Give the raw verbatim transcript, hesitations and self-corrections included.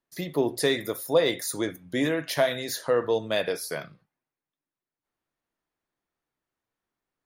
People take the flakes with bitter Chinese herbal medicine.